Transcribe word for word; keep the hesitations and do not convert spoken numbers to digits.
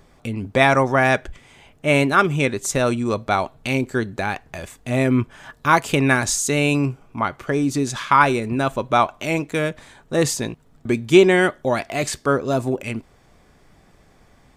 in battle rap, and I'm here to tell you about Anchor dot F M. I cannot sing my praises high enough about Anchor. Listen, beginner or expert level in